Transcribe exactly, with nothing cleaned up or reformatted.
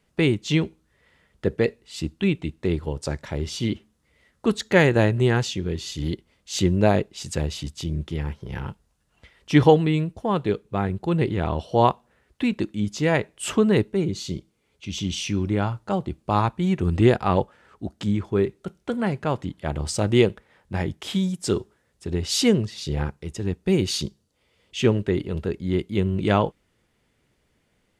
八章，特别是对伫第五节开始，佫一概来领受的时，心内实在是真惊吓。一方面看到万军的耶和华对着伊遮的蠢的百姓，就是受了到伫巴比伦了后，有机会佫转来到伫耶路撒冷来起造一个圣城的这个百姓。上帝用到伊的荣耀，